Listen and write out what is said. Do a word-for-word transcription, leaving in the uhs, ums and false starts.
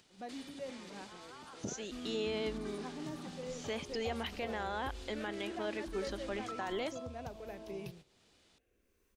Sí, y eh, se estudia más que nada el manejo de recursos forestales.